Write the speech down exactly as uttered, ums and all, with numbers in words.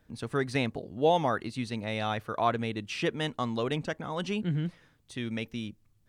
And so, for example, Walmart is using A I for automated shipment unloading technology mm-hmm. to make the